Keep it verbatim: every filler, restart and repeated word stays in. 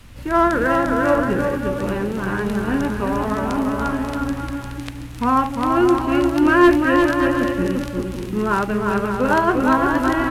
Your red roses when I'm in the forest, pop into my sister's mother, mother, love, mother.